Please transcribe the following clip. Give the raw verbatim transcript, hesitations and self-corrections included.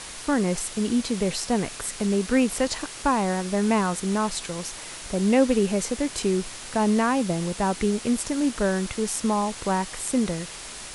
furnace in each of their stomachs, and they breathe such hot fire out of their mouths and nostrils that nobody has hitherto gone nigh them without being instantly burned to a small black cinder.